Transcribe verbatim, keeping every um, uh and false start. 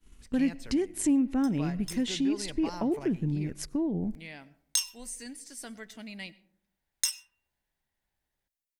But it did seem funny because she used to be older like than me at school. Yeah. Well, since December twenty nineteen.